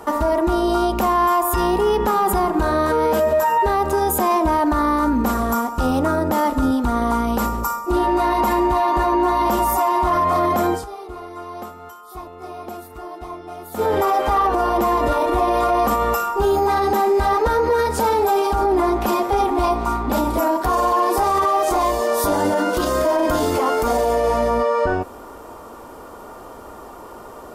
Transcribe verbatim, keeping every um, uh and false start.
La formica si riposa ormai, ma tu sei la mamma e non dormi mai. Ninna nanna mamma insalata non ce n'hai, sette le scodelle sulla tavola del re. Ninna nanna mamma ce n'è una anche per me, dentro cosa c'è? Solo un chicco di caffè.